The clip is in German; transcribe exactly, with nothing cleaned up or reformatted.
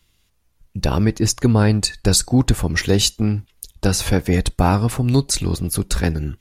Damit ist gemeint, das Gute vom Schlechten, das Verwertbare vom Nutzlosen zu trennen.